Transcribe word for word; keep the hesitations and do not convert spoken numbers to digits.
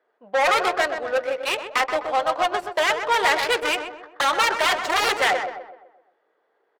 বড় দোকানগুলো থেকে এত ঘন ঘন স্প্যাম কল আসে যে আমার গা জ্বলে যায়।